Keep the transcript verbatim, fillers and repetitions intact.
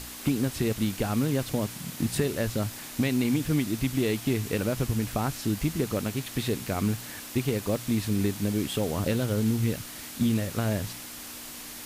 gener til at blive gammel. Jeg tror selv, altså, mændene i min familie, de bliver ikke, eller i hvert fald på min fars side, de bliver godt nok ikke specielt gamle. Det kan jeg godt blive sådan lidt nervøs over allerede nu her, i en alder af